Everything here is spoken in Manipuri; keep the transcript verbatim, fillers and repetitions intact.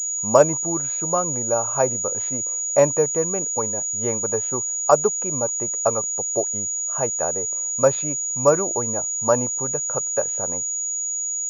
ꯃꯅꯤꯄꯨꯔ ꯁꯨꯃꯥꯡ ꯂꯤꯂꯥ ꯍꯥꯏꯔꯤꯕ ꯑꯁꯤ ꯑꯦꯟꯇꯔꯇꯦꯟꯃꯦꯟꯠ ꯑꯣꯏꯅ ꯌꯦꯡꯕꯗꯁꯨ ꯑꯗꯨꯛꯀꯤ ꯃꯇꯤꯛ ꯑꯉꯛꯄ ꯄꯣꯛꯏ ꯍꯥꯏꯇꯥꯔꯦ ꯃꯁꯤ ꯃꯔꯨꯑꯣꯏꯅ ꯃꯅꯤꯄꯨꯔꯗ ꯈꯛꯇ ꯁꯥꯟꯅꯩ꯫